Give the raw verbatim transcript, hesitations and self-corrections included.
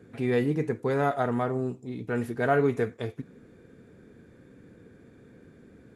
aquí de allí que te pueda armar un, y planificar algo y te explique